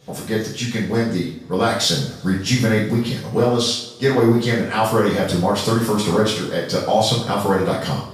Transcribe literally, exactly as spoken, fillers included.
Don't forget that you can win the Relax and Rejuvenate Weekend, a wellness getaway weekend in Alpharetta. You have to March thirty-first to register at uh, awesome alpharetta dot com.